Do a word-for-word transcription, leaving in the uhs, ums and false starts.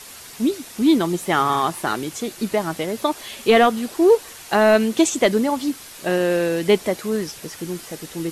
Oui, oui, non, mais c'est un, c'est un métier hyper intéressant. Et alors, du coup, euh, qu'est-ce qui t'a donné envie euh, d'être tatoueuse? Parce que donc, ça t'est tombé